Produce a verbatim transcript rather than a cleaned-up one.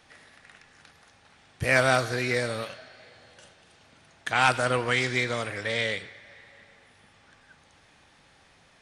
பேராசிரியர் காதர் வைதீன் அவர்களே,